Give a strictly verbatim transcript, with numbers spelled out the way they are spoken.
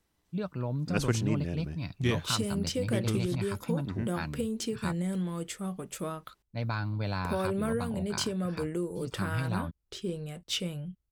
เลือกล้มเจ้าโดมิโนเล็กๆเนี่ยลดความสำเร็จในเล็กๆเนี่ยครับให้มันถูกกันครับในบางเวลาครับหรือบางโอกาสครับทำให้เรา